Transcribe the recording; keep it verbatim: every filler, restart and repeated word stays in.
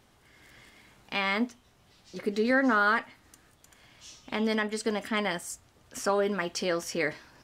And you could do your knot. And then I'm just going to kind of sew in my tails here.